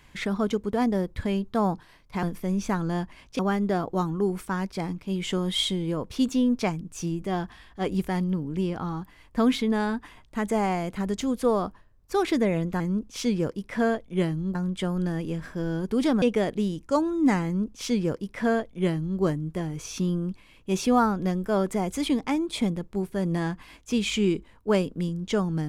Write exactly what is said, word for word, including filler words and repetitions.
时候就不断的推动台湾分享了台湾的网络发展，可以说是有披荆斩棘的呃一番努力啊。同时呢，他在他的著作做事的人当然是有一颗人当中呢，也和读者们这个理工男是有一颗人文的心，也希望能够在资讯安全的部分呢，继续为民众们